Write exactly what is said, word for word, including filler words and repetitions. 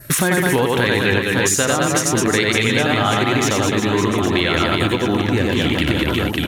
Floor ടൈലുകൾ ceramics ഉൾപ്പെടെ എല്ലാ നാഗരിക സൗകര്യങ്ങളോടും കൂടിയാണ് ഇവ പൂർത്തിയാക്കിയിരിക്കുന്നത്.